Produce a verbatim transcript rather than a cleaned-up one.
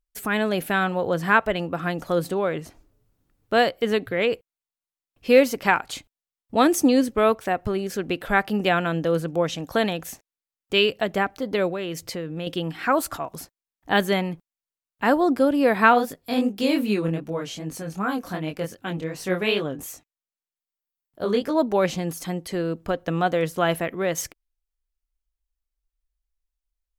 finally found what was happening behind closed doors. But is it great? Here's the catch. Once news broke that police would be cracking down on those abortion clinics, they adapted their ways to making house calls. As in, I will go to your house and give you an abortion since my clinic is under surveillance. Illegal abortions tend to put the mother's life at risk.